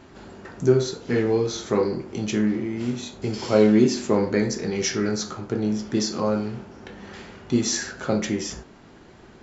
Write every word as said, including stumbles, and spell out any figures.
those arose from injuries enquiries from banks and insurance companies based on these countries